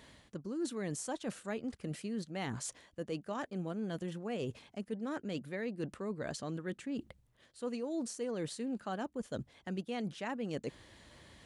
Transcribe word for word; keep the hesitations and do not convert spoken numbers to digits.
The Blues were in such a frightened, confused mass that they got in one another's way and could not make very good progress on the retreat. So the old sailor soon caught up with them and began jabbing at the